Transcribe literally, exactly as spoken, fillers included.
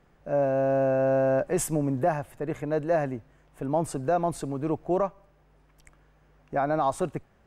آه اسمه من ذهب في تاريخ النادي الاهلي في المنصب ده، منصب مدير الكوره. يعني انا عاصرت